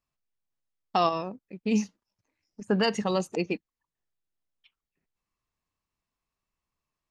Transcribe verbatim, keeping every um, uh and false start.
اه اكيد. صدقتي خلصت اكيد.